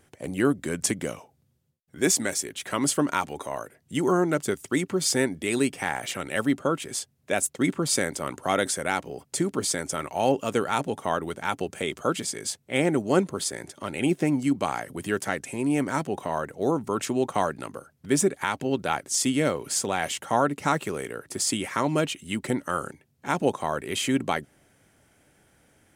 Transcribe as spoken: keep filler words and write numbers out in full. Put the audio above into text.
and you're good to go. This message comes from Apple Card. You earn up to three percent daily cash on every purchase. That's three percent on products at Apple, two percent on all other Apple Card with Apple Pay purchases, and one percent on anything you buy with your titanium Apple Card or virtual card number. Visit apple.co slash card calculator to see how much you can earn. Apple Card issued by